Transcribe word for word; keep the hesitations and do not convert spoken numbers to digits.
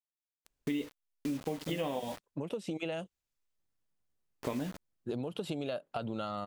Quindi un pochino... Molto simile. Come? È molto simile ad una